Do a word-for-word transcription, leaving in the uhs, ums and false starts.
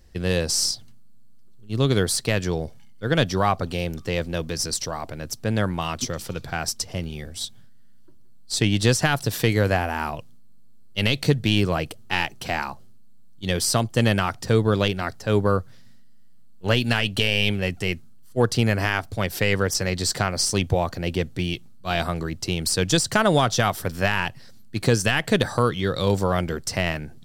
this. When you look at their schedule, they're going to drop a game that they have no business dropping. It's been their mantra for the past ten years. So you just have to figure that out. And it could be like at Cal. You know, something in October, late in October, late night game. They they fourteen and a half point favorites, and they just kind of sleepwalk and they get beat by a hungry team. So just kind of watch out for that, because that could hurt your over under ten.